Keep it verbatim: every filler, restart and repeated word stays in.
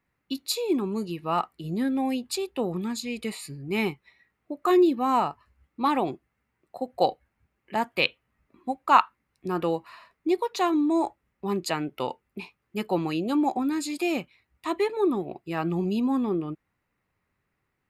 いちいの麦は犬のいちと同じですね。他にはマロン、ココ、ラテ、モカなど、猫ちゃんもワンちゃんと、ね、猫も犬も同じで、食べ物や飲み物の